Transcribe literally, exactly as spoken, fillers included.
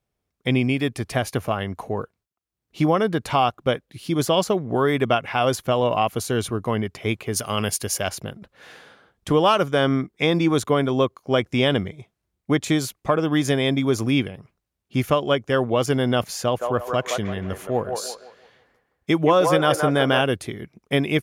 and he needed to testify in court. He wanted to talk, but he was also worried about how his fellow officers were going to take his honest assessment. To a lot of them, Andy was going to look like the enemy, which is part of the reason Andy was leaving. He felt like there wasn't enough self-reflection in the force. It was an us and them attitude, and if